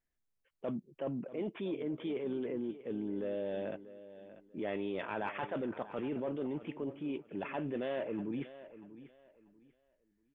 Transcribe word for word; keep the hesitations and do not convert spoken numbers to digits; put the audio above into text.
طب طب انت انت ال ال ال يعني على حسب التقارير برضو ان انت كنتي لحد ما البوليس